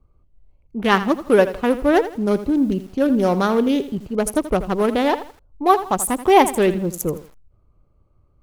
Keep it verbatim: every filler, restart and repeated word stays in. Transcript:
গ্ৰাহক সুৰক্ষাৰ ওপৰত নতুন বিত্তীয় নিয়মাৱলীৰ ইতিবাচক প্ৰভাৱৰ দ্বাৰা মই সঁচাকৈয়ে আচৰিত হৈছোঁ।